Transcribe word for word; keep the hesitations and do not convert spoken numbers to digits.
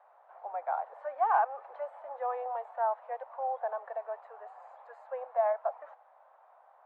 Oh my god. So yeah, I'm just enjoying myself here at the pool, then I'm gonna go to this to swim there. But before